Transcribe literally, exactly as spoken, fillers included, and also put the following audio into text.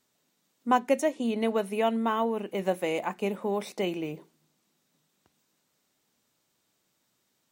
Mae gyda hi newyddion mawr iddo fe ac i'r holl deulu.